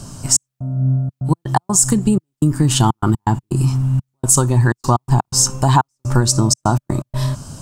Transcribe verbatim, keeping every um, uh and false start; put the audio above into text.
What else could be making Krishan unhappy? Let's look at her twelfth house, the house of personal suffering.